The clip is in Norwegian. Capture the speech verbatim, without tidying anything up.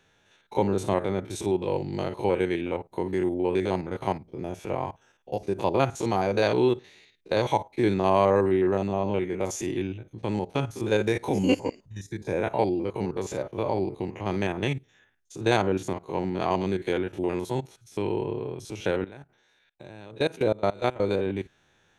kommer det snart en episode om Kåre Willoch og Gro og de gamle kampene fra åttitallet, som er jo, det er jo, det er jo hakket unna rerun av Norge-Brasil på en måte, så det, det kommer folk til å diskutere, alle kommer til å se på det, alle kommer til å ha en mening, så det er vel snakk om, ja, om en uke eller to eller noe sånt, så, så skjer vel det. Eh, og det tror jeg, der, der har jo dere litt